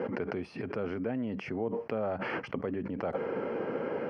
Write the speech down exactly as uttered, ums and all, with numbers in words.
То есть это ожидание чего-то, что пойдет не так.